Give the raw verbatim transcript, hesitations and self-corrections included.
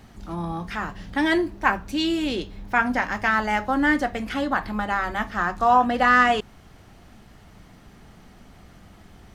อ๋อค่ะถ้างั้นจากที่ฟังจากอาการแล้วก็น่าจะเป็นไข้หวัดธรรมดานะคะก็ไม่ได้